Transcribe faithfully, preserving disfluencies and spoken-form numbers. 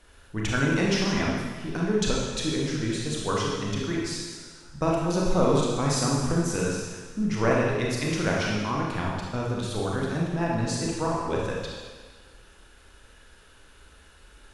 Returning in triumph, he undertook to introduce his worship into Greece, but was opposed by some princes who dreaded its introduction on account of the disorders and madness it brought with it.